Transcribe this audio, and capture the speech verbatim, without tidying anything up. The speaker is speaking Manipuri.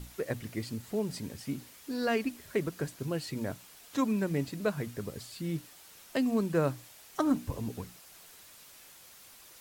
application form sing asi lairik haiba customer singna chumna mention ba haitaba asi aingonda angakpa ama oi